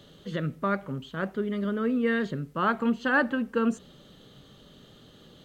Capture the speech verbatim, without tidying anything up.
J'aime pas qu'on chatouille la grenouille, j'aime pas qu'on chatouille comme ça.